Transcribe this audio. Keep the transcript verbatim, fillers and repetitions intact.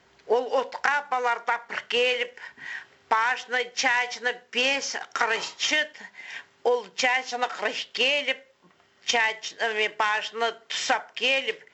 Ол отқа балар тапыр келіп, башны, чачны бес қырышчыт, ол чачны қырыш келіп, чачны башны тұсап келіп,